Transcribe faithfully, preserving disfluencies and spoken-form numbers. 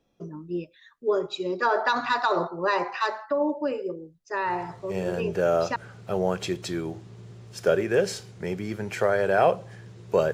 能力，我觉得当他到了国外，他都会有在和国内 And uh, I want you to study this, maybe even try it out.